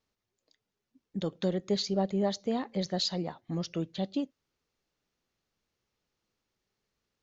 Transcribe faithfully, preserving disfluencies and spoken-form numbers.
Doktore tesi bat idaztea ez da zaila, moztu itsatsi.